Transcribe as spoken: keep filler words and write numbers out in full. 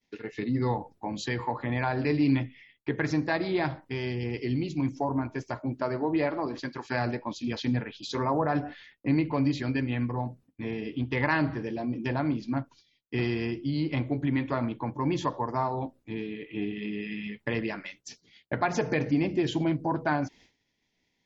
el referido Consejo General del I N E, que presentaría eh, el mismo informe ante esta Junta de Gobierno del Centro Federal de Conciliación y Registro Laboral en mi condición de miembro eh, integrante de la, de la misma eh, y en cumplimiento a mi compromiso acordado eh, eh, previamente. Me parece pertinente y de suma importancia